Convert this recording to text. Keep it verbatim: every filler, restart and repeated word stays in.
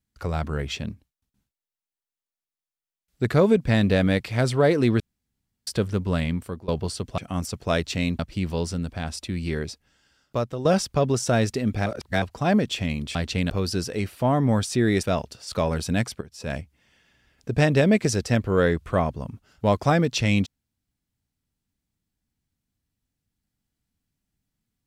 collaboration. The COVID pandemic has rightly received most of the blame for global supply on supply chain upheavals in the past two years, but the less publicized impact of climate change supply chain poses a far more serious felt, scholars and experts say. The pandemic is a temporary problem, while climate change